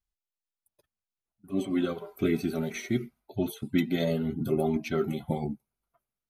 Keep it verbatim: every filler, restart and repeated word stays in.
Those without places on a ship also began the long journey home.